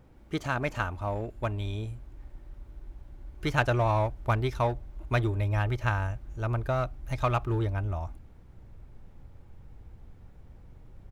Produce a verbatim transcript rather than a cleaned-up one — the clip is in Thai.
พิธาไม่ถามเขาวันนี้พิธาจะรอวันที่เขามาอยู่ในงานพิธาแล้วมันก็ให้เขารับรู้อย่างนั้นหรอ